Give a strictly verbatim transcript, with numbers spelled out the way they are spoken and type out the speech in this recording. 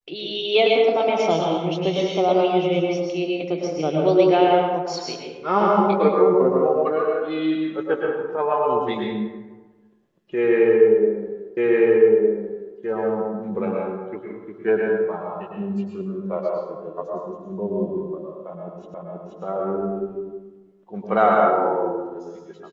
E é de mandar mensagem, mas depois se calhar não ias ver isso aqui, então disse, olha, vou ligar para que se vê. Não, compra, compra, compra, e até porque está lá um vinho, que é, que é, que é um, um branco, que eu, que eu quero, pá, que é muito experimentar, se eu faço alguns de valor, está a custar, está a custar, comprar, ou assim, questão.